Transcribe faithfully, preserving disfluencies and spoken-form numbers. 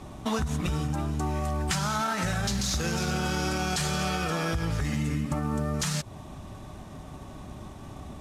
with me, I am serving.